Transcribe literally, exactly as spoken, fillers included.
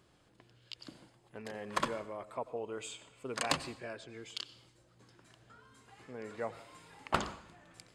And then you do have uh, cup holders for the backseat passengers. And there you go.